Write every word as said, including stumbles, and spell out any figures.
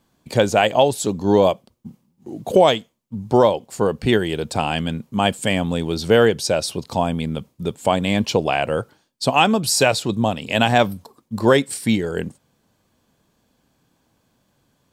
because I also grew up quite broke for a period of time, and my family was very obsessed with climbing the, the financial ladder. So I'm obsessed with money, and I have great fear and